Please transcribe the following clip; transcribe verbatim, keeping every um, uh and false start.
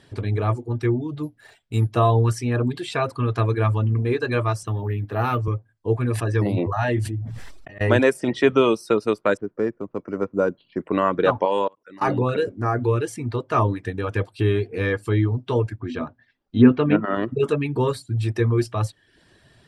Eu também gravo conteúdo, então, assim, era muito chato quando eu tava gravando e no meio da gravação alguém entrava, ou quando eu fazia alguma Sim. live. É, Mas nesse sentido, seus, seus pais respeitam sua privacidade? Tipo, não abrir a Não, porta? Não... agora, agora sim, total, entendeu? Até porque é, foi um tópico já. E eu também, Aham. eu também gosto de ter meu espaço